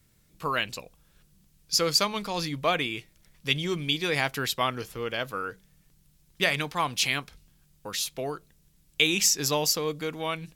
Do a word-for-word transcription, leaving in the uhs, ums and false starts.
parental. So if someone calls you buddy, then you immediately have to respond with whatever. Yeah, no problem, champ. Or sport. Ace is also a good one.